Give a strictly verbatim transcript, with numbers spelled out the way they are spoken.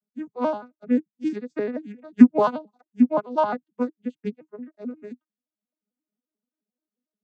You are, I mean, easy to say that, you know, you want, you want a lot, but you're speaking from your element.